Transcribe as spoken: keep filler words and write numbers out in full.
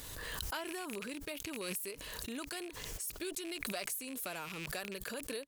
ارداہ وُہُر پٮ۪ٹھٕ وٲنٛسہِ لوٗکَن سٕپُٹنِک ویکسیٖن فراہم کرنہٕ خٲطرٕ